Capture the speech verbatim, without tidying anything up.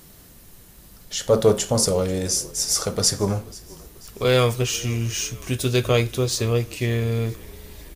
Je sais pas, toi, tu penses que ça aurait, ça serait passé comment? Ouais, en vrai, je suis je suis plutôt d'accord avec toi. C'est vrai que